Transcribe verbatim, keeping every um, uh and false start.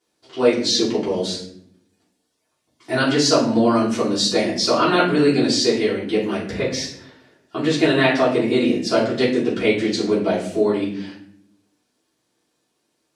played in Super Bowls. And I'm just some moron from the stands. So I'm not really going to sit here and give my picks. I'm just going to act like an idiot. So I predicted the Patriots would win by forty.